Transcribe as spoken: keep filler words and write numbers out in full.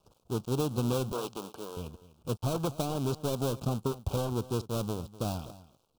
with little to no break-in period. It's hard to find this level of comfort paired with this level of style.